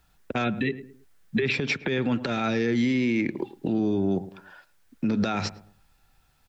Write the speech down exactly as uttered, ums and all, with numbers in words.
Tá, de- deixa eu te perguntar, aí o no da